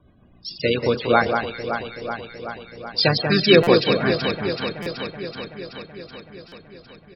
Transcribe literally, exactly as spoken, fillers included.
谁活出爱？向世界活出爱。